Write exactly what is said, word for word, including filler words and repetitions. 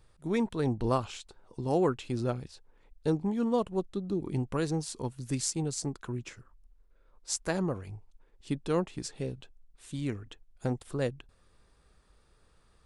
Gwynplaine blushed, lowered his eyes, and knew not what to do in presence of this innocent creature. Stammering, he turned his head, feared, and fled.